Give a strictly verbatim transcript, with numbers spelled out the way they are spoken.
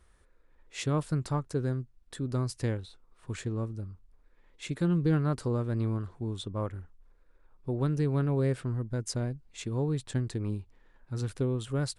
She often talked to them two downstairs, for she loved them. She couldn't bear not to love anyone who was about her. But when they went away from her bedside, she always turned to me, as if there was rest